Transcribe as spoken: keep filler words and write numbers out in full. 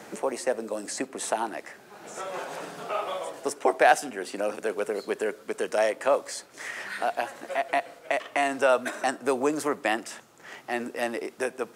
forty-seven going supersonic. Those poor passengers, you know, with their, with their, with their, with their Diet Cokes. Uh, and, um, and the wings were bent. And, and it, the, the,